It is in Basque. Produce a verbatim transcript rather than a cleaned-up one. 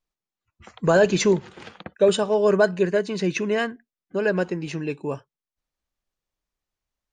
Badakizu, gauza gogor bat gertatzen zaizunean nola ematen dizun lekua.